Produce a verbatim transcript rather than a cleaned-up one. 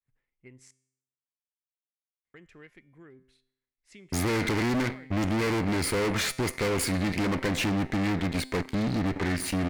За это время международное сообщество стало свидетелем окончания периода деспотии и репрессий.